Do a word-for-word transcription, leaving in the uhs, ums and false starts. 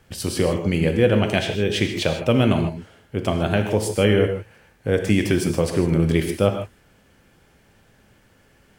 socialt medier där man kanske chitchattar med någon. Utan den här kostar ju tiotusentals kronor att drifta.